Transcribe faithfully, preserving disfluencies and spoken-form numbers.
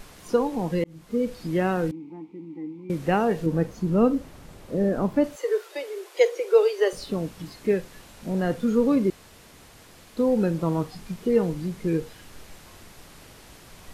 sans en réalité qui a une vingtaine d'années d'âge au maximum. Euh, en fait, c'est le fruit d'une catégorisation, puisque on a toujours eu des taux, même dans l'Antiquité, on dit que